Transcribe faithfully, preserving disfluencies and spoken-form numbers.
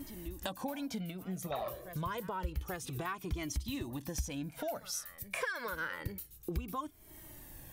According to Newton's law, my body pressed back against you with the same force. Come on. We both